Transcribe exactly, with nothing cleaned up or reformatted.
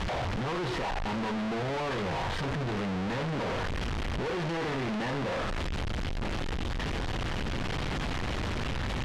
Notice that, a memorial, something to remember. What is there to remember?